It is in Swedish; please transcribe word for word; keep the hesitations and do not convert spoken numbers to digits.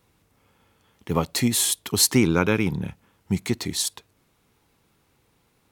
Det var tyst och stilla där inne, mycket tyst.